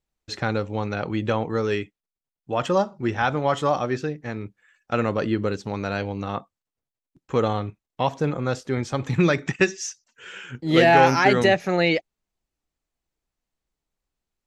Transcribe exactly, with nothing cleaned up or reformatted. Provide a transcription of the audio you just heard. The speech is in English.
It's kind of one that we don't really watch a lot. We haven't watched a lot, obviously. And I don't know about you, but it's one that I will not put on often unless doing something like this. Yeah, like I definitely...